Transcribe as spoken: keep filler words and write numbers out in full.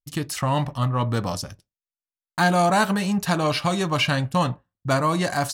که ترامپ آن را ببازد. علیرغم این تلاش‌های واشنگتن برای افزایش